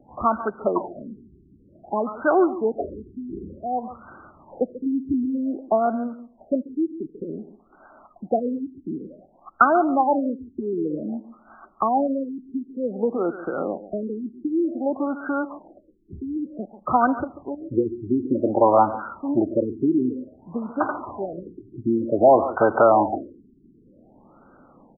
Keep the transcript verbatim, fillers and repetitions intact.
complications. I chose it of, it seems to me, um, simplicity, directness. I am not a historian. I am a teacher of literature, and I choose literature consciously. Здесь действительно добрала литературе. И казалось, что это